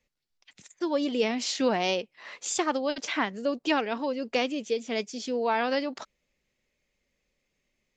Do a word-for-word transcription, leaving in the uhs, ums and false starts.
呲我一脸水，吓得我铲子都掉了，然后我就赶紧捡起来继续挖，然后他就跑。